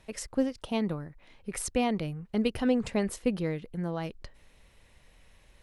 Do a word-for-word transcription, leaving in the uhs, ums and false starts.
exquisite candor, expanding and becoming transfigured in the light.